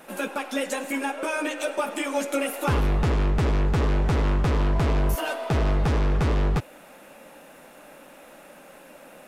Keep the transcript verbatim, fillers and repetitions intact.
Veux pas que les jeunes fument la peur, mais eux boivent du rouge tous les soirs.